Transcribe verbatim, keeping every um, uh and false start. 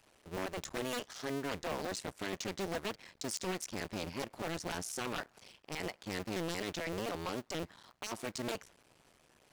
more than twenty-eight hundred dollars for furniture delivered to Stewart's campaign headquarters last summer. And campaign manager Neil Moncton offered to make